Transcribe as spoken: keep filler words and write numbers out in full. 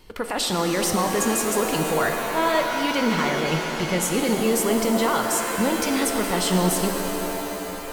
The professional your small business was looking for. But you didn't hire me because you didn't use LinkedIn Jobs. LinkedIn has professionals you...